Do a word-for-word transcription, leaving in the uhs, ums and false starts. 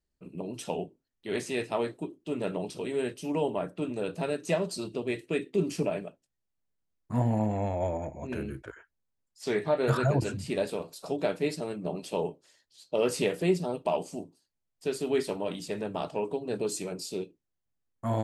浓稠，有一些它会炖炖的浓稠，因为猪肉嘛，炖的它的胶质都被被炖出来嘛。哦哦哦哦，对对嗯，对。所以它的那这个整还有什么？体来说，口感非常的浓稠，而且非常的饱腹。这是为什么以前的码头工人都喜欢吃。